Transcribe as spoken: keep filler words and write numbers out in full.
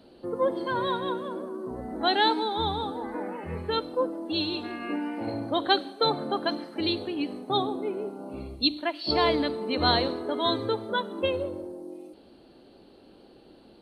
То как вздох, то как всхлип и стой, и прощально взвиваются воздух носки.